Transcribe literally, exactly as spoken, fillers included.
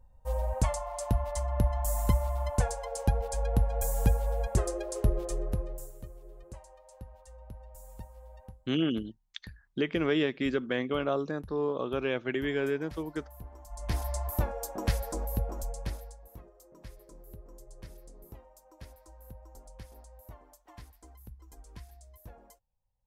हम्म। लेकिन वही है कि जब बैंक में डालते हैं तो अगर एफडी भी कर देते हैं तो वो कितना।